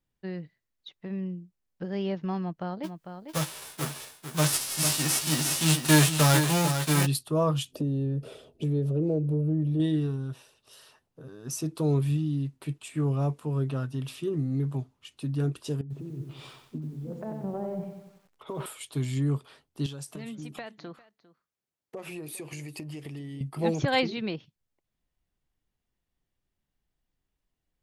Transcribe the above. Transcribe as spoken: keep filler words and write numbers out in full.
Euh, tu peux me- brièvement m'en parler? Bah, bah, si, si, si, si je te, je te raconte euh, l'histoire, je t'ai- je vais vraiment brûler euh, euh, cette envie que tu auras pour regarder le film. Mais bon, je te dis un petit résumé. Pas vrai. Oh, je te jure, déjà c'est un Ne me dis film. pas tout. Bah, bien sûr, je vais te dire les Un grands petit traits. résumé.